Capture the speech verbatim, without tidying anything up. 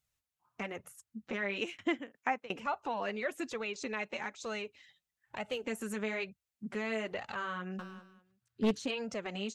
And it's very, I think, helpful in your situation. I think actually, I think this is a very good um, I Ching divination